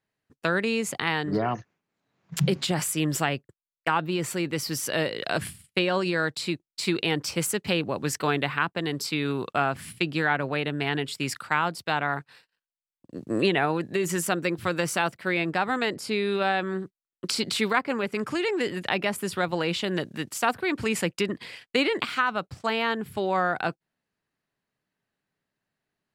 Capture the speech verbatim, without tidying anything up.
thirties. And yeah. it just seems like obviously this was a, a failure to to anticipate what was going to happen and to uh, figure out a way to manage these crowds better. You know, this is something for the South Korean government to um, to, to reckon with, including, the, I guess, this revelation that the South Korean police like didn't they didn't have a plan for a